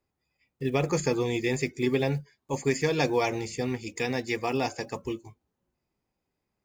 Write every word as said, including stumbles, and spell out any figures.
El barco estadounidense Cleveland ofreció a la guarnición mexicana llevarla hasta Acapulco.